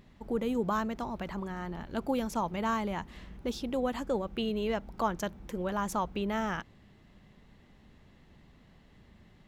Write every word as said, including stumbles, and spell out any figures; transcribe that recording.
กูได้อยู่บ้านไม่ต้องออกไปทำงานอะแล้วกูยังสอบไม่ได้เลยอะเลยคิดดูว่าถ้าเกิดว่าปีนี้แบบก่อนจะถึงเวลาสอบปีหน้า